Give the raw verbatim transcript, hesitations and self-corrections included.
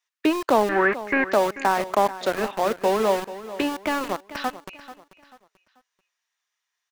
邊個會知道大角咀海寶路邊間雲吞麵？